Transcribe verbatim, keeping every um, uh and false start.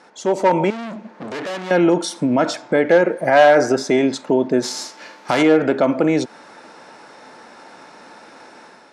So for me, Britannia looks much better as the sales growth is higher. The company is